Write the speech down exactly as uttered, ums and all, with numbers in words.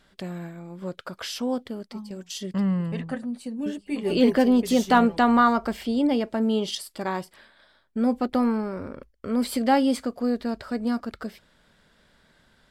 Это вот как шоты вот эти вот жидкие. L-карнитин, мы же пили. L-карнитин, там, там мало кофеина, я поменьше стараюсь. Но потом, ну, всегда есть какой-то отходняк от кофеина.